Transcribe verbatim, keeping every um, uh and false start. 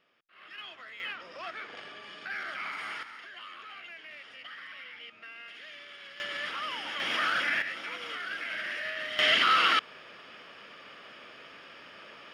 Get over here! Dominated, tiny man!